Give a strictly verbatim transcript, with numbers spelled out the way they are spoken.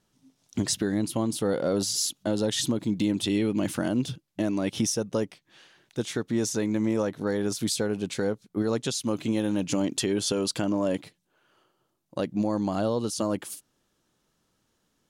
experience once where I was I was actually smoking D M T with my friend, and like he said like the trippiest thing to me like right as we started to trip. We were like just smoking it in a joint too, so it was kind of like like more mild. It's not like